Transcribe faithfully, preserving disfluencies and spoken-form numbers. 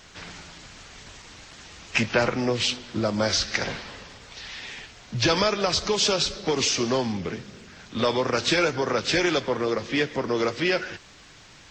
quitarnos la máscara, llamar las cosas por su nombre. La borrachera es borrachera y la pornografía es pornografía.